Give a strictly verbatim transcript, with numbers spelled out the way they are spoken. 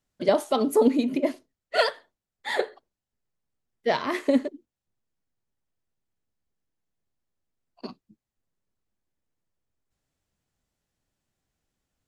比较放纵一点。对啊，